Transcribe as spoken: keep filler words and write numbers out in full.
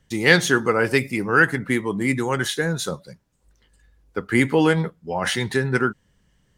the answer, but I think the American people need to understand something. The people in Washington that are